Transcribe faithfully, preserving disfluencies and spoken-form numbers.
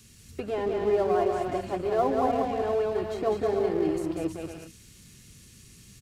began to realize they had no way of knowing the children in these cases.